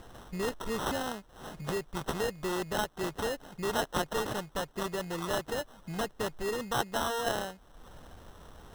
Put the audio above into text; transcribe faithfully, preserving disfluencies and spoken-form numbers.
मी खुश आहे जे पिछले दो दहाके से मेरा अचल संपत्ति के मूल्य से महत्वपूर्ण बढ़ा है।